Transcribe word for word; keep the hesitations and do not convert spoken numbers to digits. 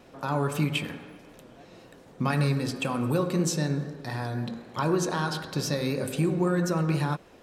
our future. My name is John Wilkinson, and I was asked to say a few words on behalf